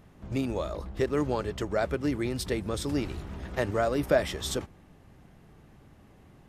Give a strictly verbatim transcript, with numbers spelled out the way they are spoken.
Meanwhile, Hitler wanted to rapidly reinstate Mussolini and rally fascists.